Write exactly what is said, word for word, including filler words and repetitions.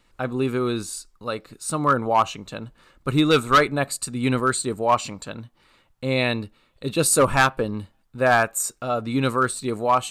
I believe it was like somewhere in Washington, but he lived right next to the University of Washington. And it just so happened that uh, the University of Washington